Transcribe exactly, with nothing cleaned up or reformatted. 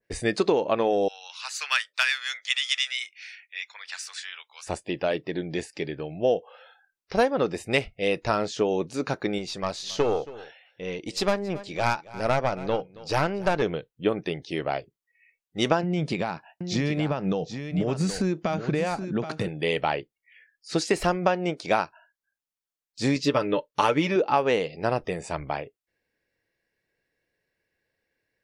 ですね。ちょっとあの、発送前、だいぶギリギリに、えー、このキャスト収録をさせていただいてるんですけれども、ただいまのですね、えー、単勝図確認しましょう。えー、いちばん人気がななばんのジャンダルム よんてんきゅうばい。にばん人気がじゅうにばんのモズスーパーフレア ろくてんゼロばい。そしてさんばん人気がじゅういちばんのアウィルアウェイ ななてんさんばい。